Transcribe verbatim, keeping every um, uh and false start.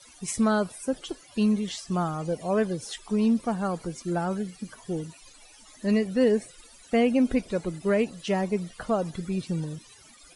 He smiled such a fiendish smile that Oliver screamed for help as loud as he could, and at this Fagin picked up a great jagged club to beat him with.